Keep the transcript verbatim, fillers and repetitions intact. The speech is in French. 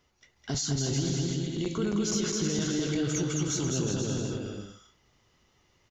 À son avis, l'économie circulaire n'est qu'un fourre-tout sans valeur.